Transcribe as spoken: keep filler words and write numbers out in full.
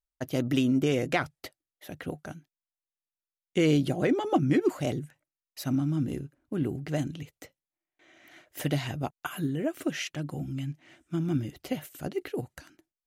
Att jag är blind i ögat, sa kråkan. Eh, jag är Mamma Mu själv, sa Mamma Mu och log vänligt. För det här var allra första gången Mamma Mu träffade kråkan.